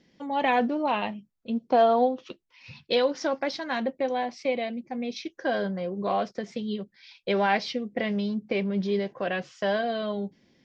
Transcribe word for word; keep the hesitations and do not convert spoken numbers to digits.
morado lá. Então, eu sou apaixonada pela cerâmica mexicana. Eu gosto, assim, eu, eu acho, para mim, em termos de decoração,